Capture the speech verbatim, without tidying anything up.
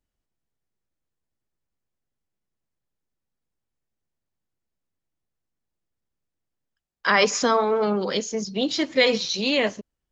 Aí são esses vinte e três dias.